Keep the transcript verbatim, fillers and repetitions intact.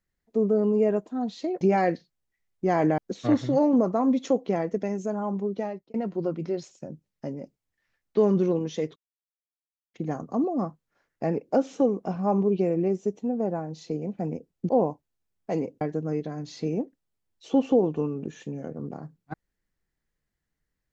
farklılığını yaratan şey diğer yerler. Hı Sosu hı. olmadan birçok yerde benzer hamburger gene bulabilirsin. Hani dondurulmuş et filan ama yani asıl hamburgere lezzetini veren şeyin hani o. Hani yerden ayıran şeyin sos olduğunu düşünüyorum ben.